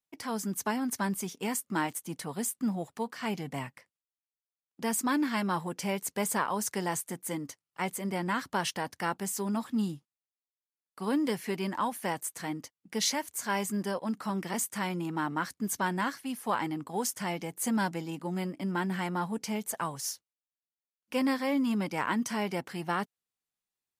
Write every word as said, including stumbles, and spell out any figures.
zweitausendzweiundzwanzig erstmals die Touristenhochburg Heidelberg. Dass Mannheimer Hotels besser ausgelastet sind als in der Nachbarstadt, gab es so noch nie. Gründe für den Aufwärtstrend: Geschäftsreisende und Kongressteilnehmer machten zwar nach wie vor einen Großteil der Zimmerbelegungen in Mannheimer Hotels aus. Generell nehme der Anteil der Privat